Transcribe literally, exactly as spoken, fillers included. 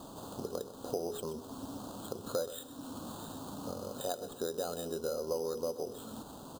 We'd like to pull some, some fresh uh, atmosphere down into the lower levels.